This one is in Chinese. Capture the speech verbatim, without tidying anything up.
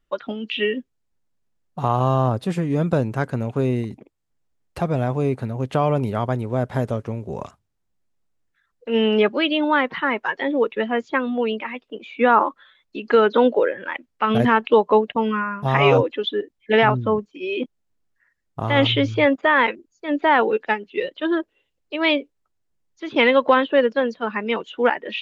我通知。啊，就是原本他可能会，他本来会可能会招了你，然后把你外派到中国。嗯，也不一定外派吧，但是我觉得他的项目应该还挺需要一个中国人来帮来他做沟通啊，还啊，有就是资料嗯搜集。但啊，是现在现在我感觉就是因为之前那个关税的政策还没有出来的时